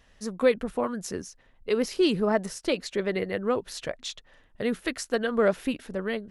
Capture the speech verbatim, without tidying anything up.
of great performances. It was he who had the stakes driven in and ropes stretched, and who fixed the number of feet for the ring.